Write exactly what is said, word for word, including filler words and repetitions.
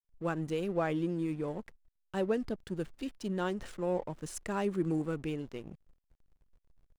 One day, while in New York, I went up to the fifty-ninth floor of a sky remover building.